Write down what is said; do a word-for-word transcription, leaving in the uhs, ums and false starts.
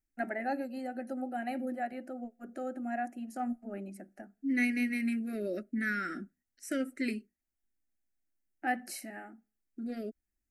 करना पड़ेगा, क्योंकि अगर तुम वो गाना ही भूल जा रही हो तो वो तो तुम्हारा थीम सॉन्ग हो ही नहीं सकता। नहीं नहीं नहीं नहीं, वो अपना सॉफ्टली, अच्छा। वो